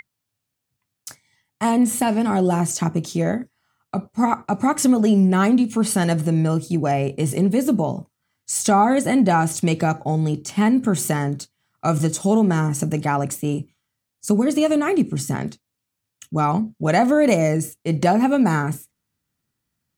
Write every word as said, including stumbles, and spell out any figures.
And seven, our last topic here, appro- approximately ninety percent of the Milky Way is invisible. Stars and dust make up only ten percent of the total mass of the galaxy. So where's the other ninety percent? Well, whatever it is, it does have a mass